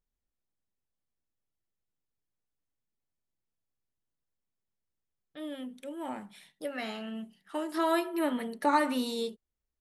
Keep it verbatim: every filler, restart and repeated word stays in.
Ừ, đúng rồi. Nhưng mà không thôi, nhưng mà mình coi vì